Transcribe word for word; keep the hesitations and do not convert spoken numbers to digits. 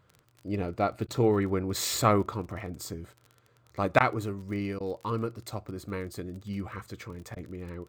you know, that Vettori win was so comprehensive. Like, that was a real, I'm at the top of this mountain and you have to try and take me out.